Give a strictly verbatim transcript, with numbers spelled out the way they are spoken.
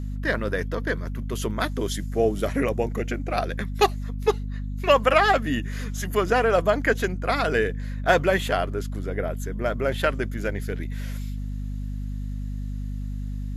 E hanno detto, beh, ma tutto sommato si può usare la banca centrale. Ma, ma, ma bravi, si può usare la banca centrale. Eh, Blanchard, scusa, grazie, Blanchard e Pisani Ferry.